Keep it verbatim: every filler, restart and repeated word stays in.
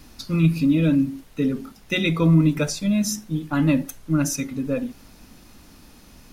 Un ingeniero en tele- telecomunicaciones y Annette, una secretaria.